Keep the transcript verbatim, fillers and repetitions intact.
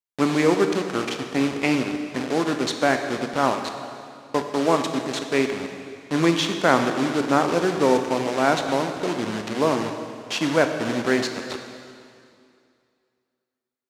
When we overtook her, she feigned anger and ordered us back to the palace. But for once we disobeyed her. And when she found that we would not let her go upon the last long pilgrimage alone, she wept and embraced us.